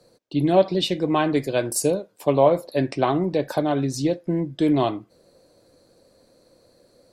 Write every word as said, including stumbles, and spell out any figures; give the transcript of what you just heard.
Die nördliche Gemeindegrenze verläuft entlang der kanalisierten Dünnern.